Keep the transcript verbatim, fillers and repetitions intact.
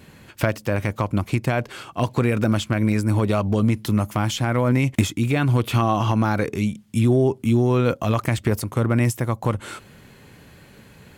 feltételekkel kapnak hitelt, akkor érdemes megnézni, hogy abból mit tudnak vásárolni. És igen, hogyha ha már jó, jól a lakáspiacon körbenéztek, akkor